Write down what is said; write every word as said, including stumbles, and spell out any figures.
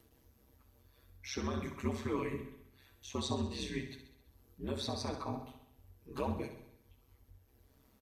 Chemin du Clos Fleuri, soixante-dix-huit, neuf cent cinquante Gambais